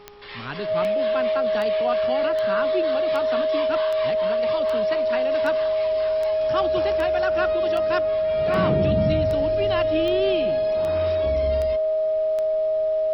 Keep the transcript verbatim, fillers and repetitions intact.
มาด้วยความมุ่งมั่นตั้งใจกอดคอรัดขาวิ่งมาด้วยความสามัคคีครับและกำลังจะเข้าสู่เส้นชัยแล้วนะครับเข้าสู่เส้นชัยไปแล้วครับคุณผู้ชมครับ เก้าจุดสี่ศูนย์ วินาที